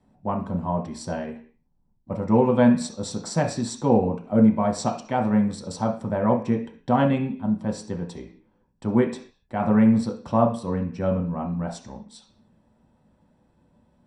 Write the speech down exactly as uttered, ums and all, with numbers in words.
one can hardly say. But at all events, a success is scored only by such gatherings as have for their object dining and festivity, to wit, gatherings at clubs or in German-run restaurants.